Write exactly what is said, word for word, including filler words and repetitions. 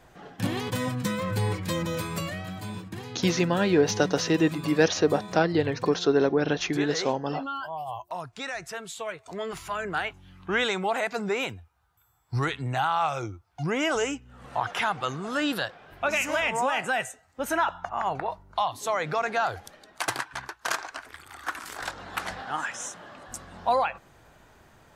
Kismaayo è stata sede di diverse battaglie nel corso della guerra civile somala. Oh, oh, g'day Tim, sorry, I'm on the phone, mate. Really, and what happened then? Re no, really? I can't believe it. Okay, lads, right? lads, lads, listen up. Oh, what? Oh, sorry, gotta go. Nice. All right.